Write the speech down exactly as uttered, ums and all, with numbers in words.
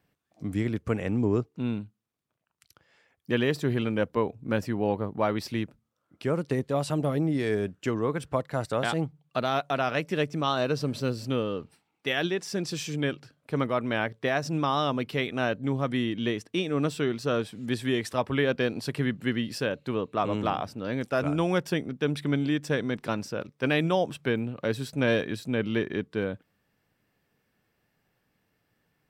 virker lidt på en anden måde. Mm. Jeg læste jo hele den der bog, Matthew Walker, Why We Sleep. Gjorde du det? Det var også ham, der var inde i uh, Joe Rogans podcast også, ja. Ikke? Og der, og der er rigtig, rigtig meget af det, som sådan noget... Det er lidt sensationelt, kan man godt mærke. Det er sådan meget amerikaner, at nu har vi læst en undersøgelse, og hvis vi ekstrapolerer den, så kan vi bevise, at du ved, bla bla bla og sådan noget. Ikke? Der er Klar. nogle af tingene, dem skal man lige tage med et grænsalt. Den er enormt spændende, og jeg synes, den er, jeg synes, den er et... et uh...